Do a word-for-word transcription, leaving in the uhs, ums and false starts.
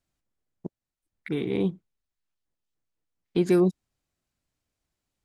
Ok. ¿Y te gusta?